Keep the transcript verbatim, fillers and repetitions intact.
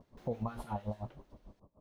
ผมมาสายแล้ว